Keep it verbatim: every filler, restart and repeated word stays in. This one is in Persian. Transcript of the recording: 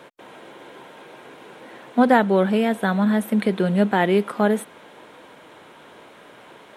ما در برهه‌ای از زمان هستیم که دنیا برای کار